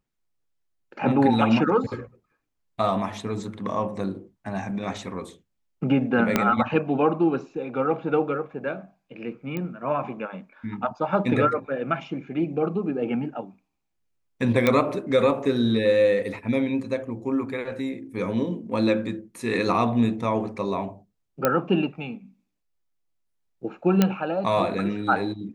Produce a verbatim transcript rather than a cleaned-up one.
بتحبه ممكن لو محشي رز؟ محشي. اه، محشي رز بتبقى افضل، انا احب محشي الرز. جدا، تبقى انا جميل. بحبه برضو، بس جربت ده وجربت ده، الاتنين روعة في الجمال. مم. انصحك انت تجرب محشي الفريك برضو، بيبقى جميل قوي. انت جربت جربت ال- الحمام ان انت تاكله كله كده في العموم، ولا بت العظم بتاعه بتطلعه؟ جربت الاتنين، وفي كل الحالات هو اه، لان ملوش ال... حل.